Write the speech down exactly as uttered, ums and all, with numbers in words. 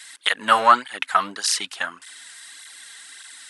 yet no one had come to seek him.